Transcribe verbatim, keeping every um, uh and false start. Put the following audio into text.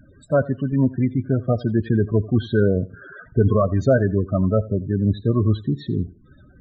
Asta atitudine critică față de cele propuse pentru avizare deocamdată de Ministerul Justiției?